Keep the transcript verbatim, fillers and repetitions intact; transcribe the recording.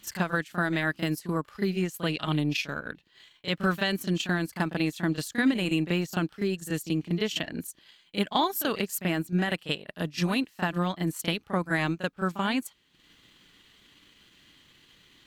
coverage for Americans who are previously uninsured. It prevents insurance companies from discriminating based on pre-existing conditions. It also expands Medicaid, a joint federal and state program that provides